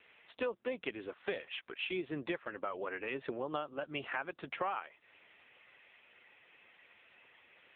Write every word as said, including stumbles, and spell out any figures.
still think it is a fish, but she is indifferent about what it is and will not let me have it to try.